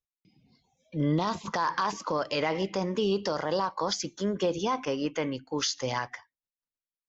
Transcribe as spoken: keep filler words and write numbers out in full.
Nazka asko eragiten dit horrelako zikinkeriak egiten ikusteak.